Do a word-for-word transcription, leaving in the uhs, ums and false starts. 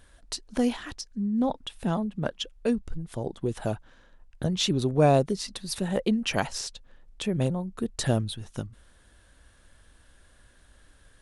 They had not found much open fault with her, and she was aware that it was for her interest to remain on good terms with them.